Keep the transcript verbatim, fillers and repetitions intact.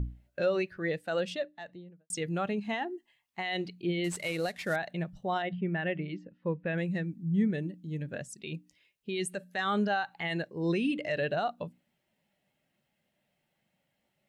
Early Career Fellowship at the University of Nottingham and is a lecturer in Applied Humanities for Birmingham Newman University. He is the founder and lead editor of